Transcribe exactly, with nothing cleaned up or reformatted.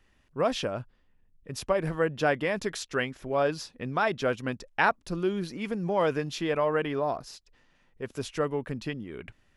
Russia, in spite of her gigantic strength, was, in my judgment, apt to lose even more than she had already lost, if the struggle continued.